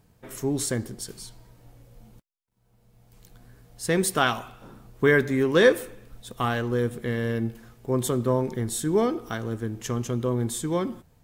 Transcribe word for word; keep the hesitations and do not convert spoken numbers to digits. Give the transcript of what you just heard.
full sentences. Same style. Where do you live? So I live in Gongsun-dong in Suwon. I live in Cheoncheon-dong in Suwon.